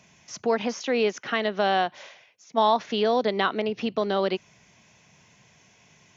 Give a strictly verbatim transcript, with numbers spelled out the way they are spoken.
Sport history is kind of a small field and not many people know it